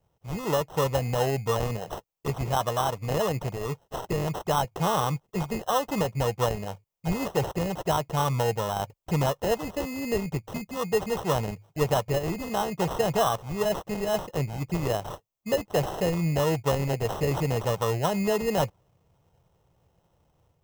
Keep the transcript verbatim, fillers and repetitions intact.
You look for the no-brainer. If you have a lot of mailing to do, Stamps dot com is the ultimate no-brainer. Use the Stamps dot com mobile app to mail everything you need to keep your business running with up to eighty-nine percent off U S P S and U P S. Make the same no-brainer decision as over one million